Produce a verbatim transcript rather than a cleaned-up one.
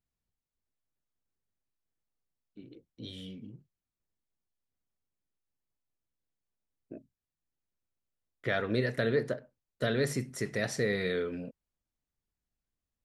Y, y claro, mira, tal vez, ta- tal vez si, si te hace